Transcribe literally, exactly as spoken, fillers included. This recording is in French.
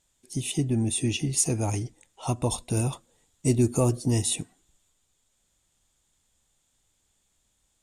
rectifié de Monsieur Gilles Savary, rapporteur, et de coordination.